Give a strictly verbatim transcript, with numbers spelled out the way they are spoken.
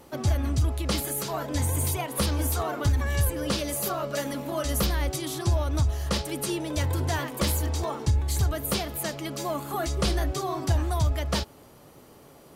Отданным в руки безысходности, сердцем изорванным, силы еле собраны, волю знаю тяжело, но отведи меня туда, где светло, чтобы от сердца отлегло, хоть ненадолго, много так.